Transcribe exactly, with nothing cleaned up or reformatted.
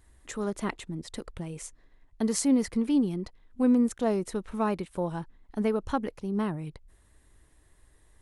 Sexual attachments took place, and as soon as convenient, women's clothes were provided for her, and they were publicly married.